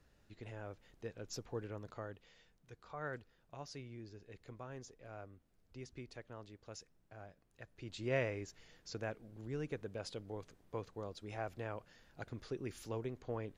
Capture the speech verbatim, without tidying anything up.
you can have that's supported on the card. The card also uses, it combines um, D S P technology plus uh, F P G As, so that we really get the best of both both worlds. We have now a completely floating point